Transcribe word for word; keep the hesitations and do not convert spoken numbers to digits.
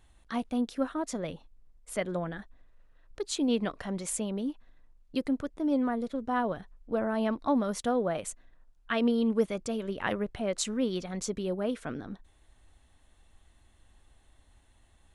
"I thank you heartily," said Lorna, "but you need not come to see me. You can put them in my little bower, where I am almost always. I mean, whither daily I repair to read and to be away from them."